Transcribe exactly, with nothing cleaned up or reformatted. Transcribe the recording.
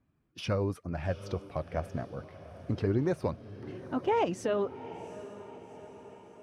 shows on the Head Stuff Podcast Network, including this one. Okay, so